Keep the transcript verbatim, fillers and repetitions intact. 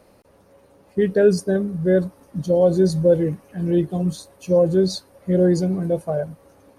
He tells them where George is buried and recounts George's heroism under fire.